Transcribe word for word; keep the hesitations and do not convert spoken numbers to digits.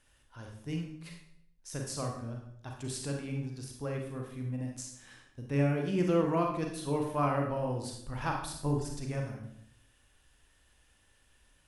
I think, said Sarka, after studying the display for a few minutes, that they are either rockets or fireballs, perhaps both together.